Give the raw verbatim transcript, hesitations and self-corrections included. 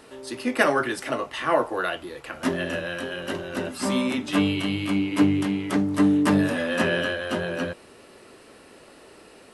So you could kind of work it as kind of a power chord idea, kind of F, C, G,